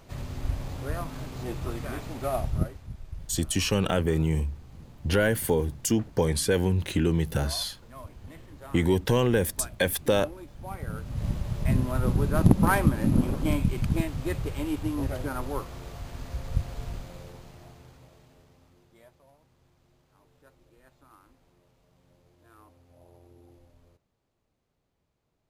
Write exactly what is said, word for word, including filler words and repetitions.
Constitution Avenue, drive for two point seven kilometers. You go turn left after. And without priming it, you can't, it can't get to anything that's going to work. Gas off. I'll shut the gas on. Now,